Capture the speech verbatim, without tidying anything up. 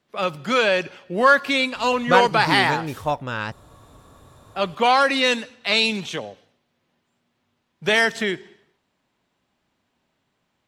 of good working on your behalf. มีคอกม้า A guardian angel there to